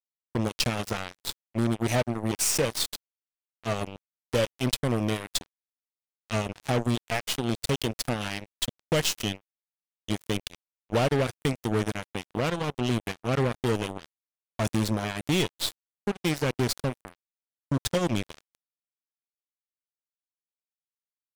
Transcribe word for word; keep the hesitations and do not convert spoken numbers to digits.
from that child's eyes, meaning we're having to reassess um, that internal narrative, um, how we actually taken time to question your thinking. Why do I think the way that I think? Why do I believe it? Why do I feel that way? Are these my ideas? Where do these ideas come from? Who told me that?